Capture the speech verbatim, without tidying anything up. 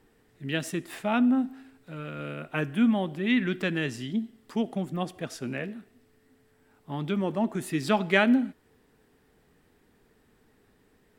Eh bien, cette femme euh, a demandé l'euthanasie pour convenance personnelle, en demandant que ses organes